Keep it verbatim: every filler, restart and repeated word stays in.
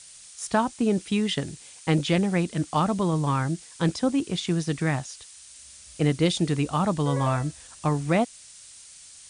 Stop the infusion and generate an audible alarm until the issue is addressed. In addition to the audible alarm, a red